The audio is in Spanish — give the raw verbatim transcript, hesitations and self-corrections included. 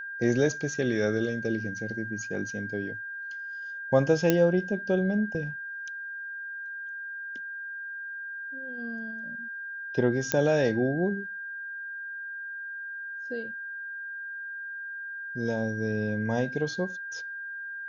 Es la especialidad de la inteligencia artificial, siento yo. ¿Cuántas hay ahorita actualmente? Mm, Creo que está la de Google, sí. la de Microsoft